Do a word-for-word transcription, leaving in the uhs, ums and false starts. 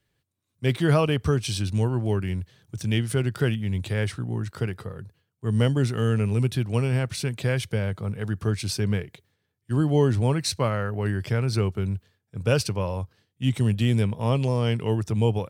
Make your holiday purchases more rewarding with the Navy Federal Credit Union Cash Rewards Credit Card, where members earn unlimited one point five percent cash back on every purchase they make. Your rewards won't expire while your account is open, and best of all, you can redeem them online or with the mobile